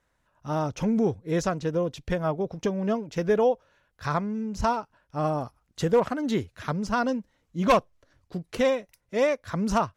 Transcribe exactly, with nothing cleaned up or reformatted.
아, 정부 예산 제대로 집행하고 국정 운영 제대로 감사, 아, 제대로 하는지 감사하는 이것, 국회의 감사,